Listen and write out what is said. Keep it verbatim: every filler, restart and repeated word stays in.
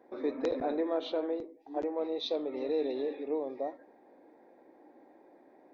ufite andi mashami harimo n'ishami riherereye i Runda